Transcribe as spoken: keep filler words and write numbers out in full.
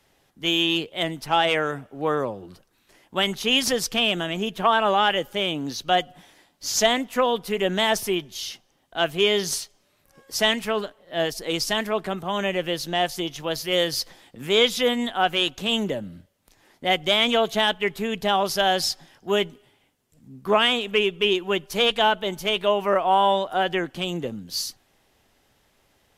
the entire world. When Jesus came, I mean, he taught a lot of things, but central to the message of his central, uh, a central component of his message was his vision of a kingdom that Daniel chapter two tells us would grind, be, be, would take up and take over all other kingdoms.